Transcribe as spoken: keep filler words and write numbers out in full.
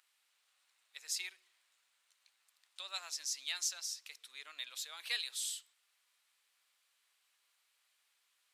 Es decir, todas las enseñanzas que estuvieron en los evangelios.